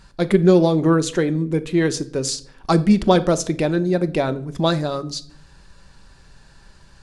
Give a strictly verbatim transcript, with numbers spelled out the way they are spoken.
I could no longer restrain the tears at this. I beat my breast again and yet again with my hands.